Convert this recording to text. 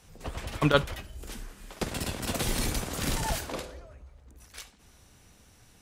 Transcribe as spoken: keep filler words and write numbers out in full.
I'm dead.